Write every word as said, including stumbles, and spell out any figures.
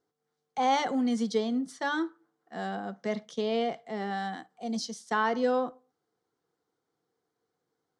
È un'esigenza, uhm, perché, ehm, è necessario